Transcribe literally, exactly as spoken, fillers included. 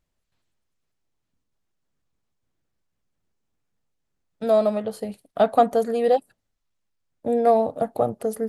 No, no me lo sé. ¿A cuántas libras? No, ¿a cuántas